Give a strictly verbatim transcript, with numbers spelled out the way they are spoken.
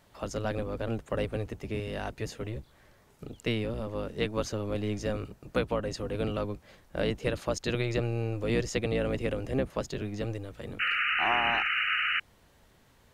खर्च लाग्ने भएको कारण पढाइ पनि त्यतिकै आप्यो छोडियो। त्यही हो, अब एक वर्ष मैले इक्जाम पढाइ छोडेको नि लगभग यतिखेर फर्स्ट इयरको इक्जाम भयो, सेकेन्ड इयरमा यतिखेर हुन्थ्यो नि, फर्स्ट इयरको इक्जाम दिन पाइनँ।